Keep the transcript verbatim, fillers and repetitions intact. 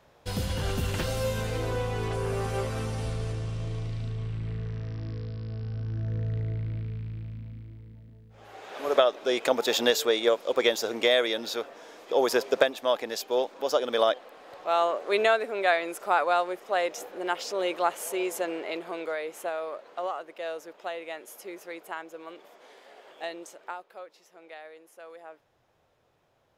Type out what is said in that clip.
What about the competition this week? You're up against the Hungarians, who are always the benchmark in this sport. What's that going to be like? Well, we know the Hungarians quite well. We've played the National League last season in Hungary, so a lot of the girls we've played against two, three times a month. And our coach is Hungarian, so we have